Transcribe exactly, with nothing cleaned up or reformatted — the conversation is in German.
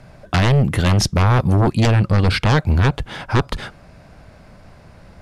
eingrenzbar, wo ihr dann eure Stärken habt, habt